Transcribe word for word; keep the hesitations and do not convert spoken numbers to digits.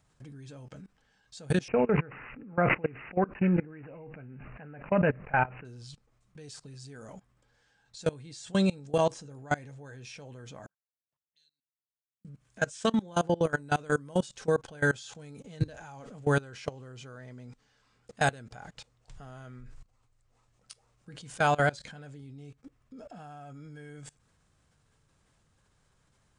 degrees open. So his shoulders are roughly fourteen degrees open, and the club head path is basically zero. So he's swinging well to the right of where his shoulders are. At some level or another, most tour players swing in to out of where their shoulders are aiming at impact. Um, Rickie Fowler has kind of a unique uh, move.